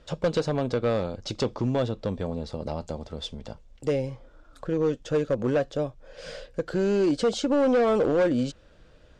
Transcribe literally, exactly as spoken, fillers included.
첫 번째 사망자가 직접 근무하셨던 병원에서 나왔다고 들었습니다. 네. 그리고 저희가 몰랐죠. 그 이천십오 년 오월 이십